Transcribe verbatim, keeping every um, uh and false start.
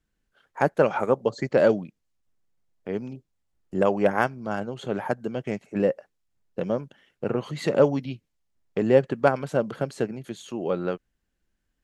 حتى لو حاجات بسيطة قوي، فاهمني؟ لو يا عم هنوصل لحد مكنة حلاقة، تمام، الرخيصة قوي دي اللي هي بتتباع مثلا بخمسة جنيه في السوق، ولا